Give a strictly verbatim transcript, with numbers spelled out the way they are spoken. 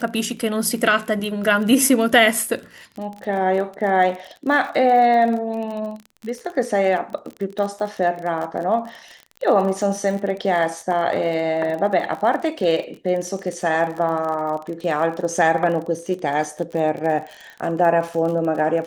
capisci che non si tratta di un grandissimo test. Ok, ok. Ma ehm, visto che sei ab- piuttosto afferrata, no? Io mi sono sempre chiesta, eh, vabbè, a parte che penso che serva più che altro, servano questi test per andare a fondo magari a